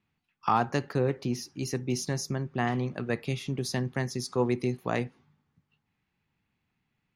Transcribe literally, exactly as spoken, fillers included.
Arthur Curtis is a businessman planning a vacation to San Francisco with his wife.